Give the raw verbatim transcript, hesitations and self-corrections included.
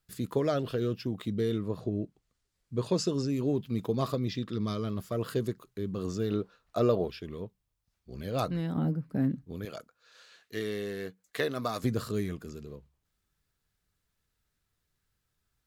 לפי כל ההנחיות שהוא קיבל וכו', בחוסר זהירות מקומה חמישית למעלה נפל חבק ברזל על הראש שלו, הוא נהרג. נהרג, כן. הוא נהרג. כן, המעביד אחראי על כזה דבר.